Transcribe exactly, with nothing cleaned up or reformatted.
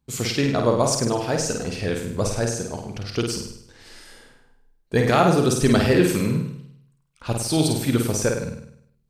zu verstehen, aber was genau heißt denn eigentlich helfen? Was heißt denn auch unterstützen? Denn gerade so das Thema helfen hat so, so viele Facetten.